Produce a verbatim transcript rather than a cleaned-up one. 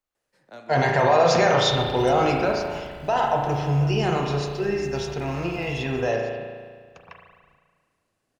En acabar les guerres napoleòniques, va aprofundir en els estudis d'astronomia i geodèsia.